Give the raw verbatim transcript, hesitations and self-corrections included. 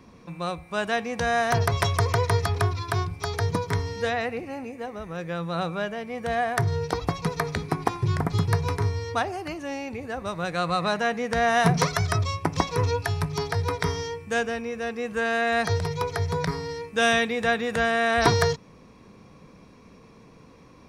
ಮಪದನಿದ ದರಿನಿದ ಮಗ ಮಪದನಿದ ಮಗನಿದ ಮಗ ಮಪದನಿದ ದದನಿದ ನಿದ ದನಿದ ನಿದ